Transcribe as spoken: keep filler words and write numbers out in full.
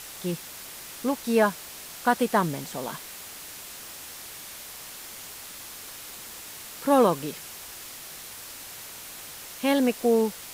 Ki. Lukija Kati Tammensola. Prologi. Helmikuu